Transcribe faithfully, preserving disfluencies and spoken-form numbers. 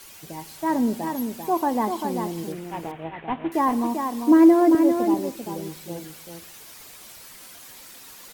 در می‌بست فوق لشن می‌ریخت و در رفتت گرما ملالی که برای چیده می‌شد.